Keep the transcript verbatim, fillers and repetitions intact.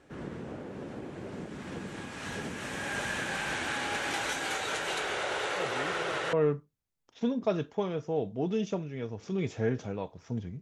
헐, 수능까지 포함해서 모든 시험 중에서 수능이 제일 잘 나왔고, 성적이?